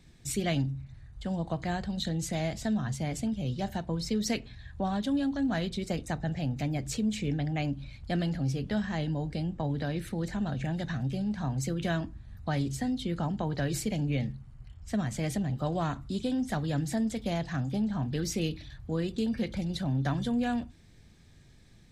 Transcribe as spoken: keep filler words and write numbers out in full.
司令。中國國家通訊社新華社星期一發布消息，話中央軍委主席習近平近日簽署命令，任命同時亦都係武警部隊副參謀長嘅彭京堂少將為新駐港部隊司令員。新華社嘅新聞稿話，已經就任新職嘅彭京堂表示，會堅決聽從黨中央